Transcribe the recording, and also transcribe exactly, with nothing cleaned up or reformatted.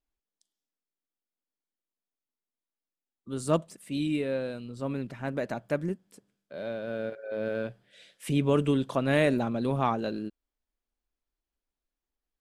بالظبط. في آه، نظام الامتحانات بقت على التابلت. آه، آه، في برضو القناة اللي عملوها على